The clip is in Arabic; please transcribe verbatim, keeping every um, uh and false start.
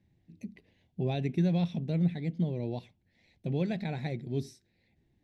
وبعد كده بقى حضرنا حاجتنا وروحنا. طب اقول لك على حاجه، بص،